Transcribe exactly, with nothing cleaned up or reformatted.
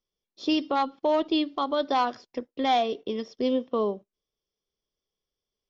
She brought fourteen rubber ducks to play in the swimming pool.